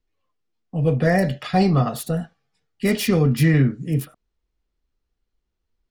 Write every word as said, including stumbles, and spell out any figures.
Of a bad paymaster, get your due if